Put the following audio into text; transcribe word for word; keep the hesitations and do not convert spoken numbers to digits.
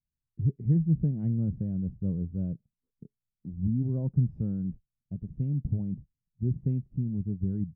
here's the thing I'm going to say on this, though, is that we were all concerned at the same point. This Saints team was a very